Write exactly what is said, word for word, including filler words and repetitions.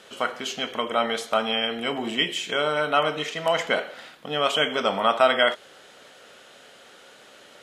Faktycznie program jest w stanie mnie obudzić, nawet jeśli mało śpię. Ponieważ jak wiadomo, na targach